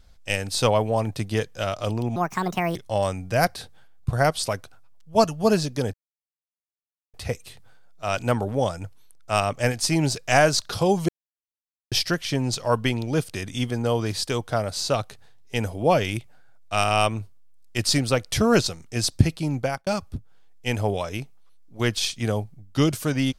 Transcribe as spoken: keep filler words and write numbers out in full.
And so I wanted to get uh, a little more commentary on that, perhaps, like what what is it going to take, uh, number one. Um, and it seems as COVID restrictions are being lifted, even though they still kind of suck in Hawaii, um, it seems like tourism is picking back up in Hawaii, which, you know, good for the